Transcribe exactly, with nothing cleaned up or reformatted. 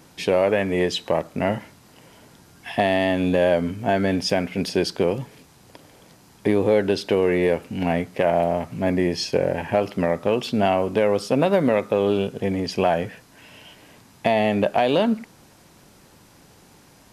Shot and his partner, and um, I'm in San Francisco. You heard the story of Mike uh, and his uh, health miracles. Now there was another miracle in his life, and I learned